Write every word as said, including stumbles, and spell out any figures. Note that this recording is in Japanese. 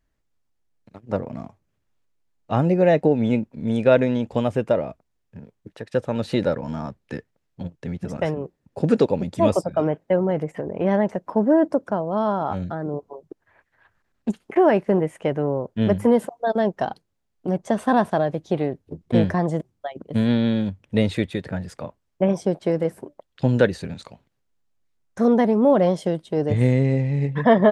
なんだろうな。あれぐらいこう身、身軽にこなせたら、うんめちゃくちゃ楽しいだろうなって思って見てたんですよ。確かに、コブとかもちっちゃい子と行きます？かめっちゃうまいですよね。いや、なんか、コブとかは、うん。あの、行くは行くんですけど、うん。別にそんななんか、めっちゃサラサラできるっていううん。感じじゃないでうす。ーん。練習中って感じですか？練習中ですね。飛んだりするんですか？飛んだりも練習中です。ええ